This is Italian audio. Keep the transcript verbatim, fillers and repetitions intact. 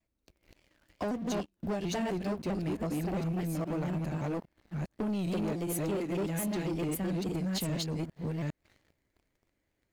Oggi guardare davanti a me vostra mamma immacolata, uniti alle schiere degli angeli e dei santi del cielo,